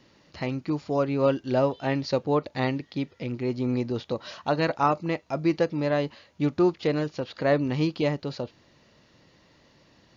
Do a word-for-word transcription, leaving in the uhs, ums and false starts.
Thank you for your love and support and keep encouraging मी। दोस्तों अगर आपने अभी तक मेरा यूट्यूब चैनल सब्सक्राइब नहीं किया है तो सब